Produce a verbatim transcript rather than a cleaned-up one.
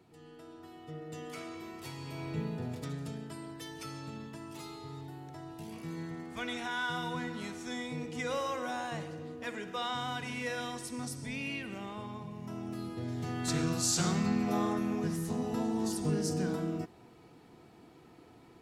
Funny how when you think you're right, everybody else must be wrong. Till someone with fool's wisdom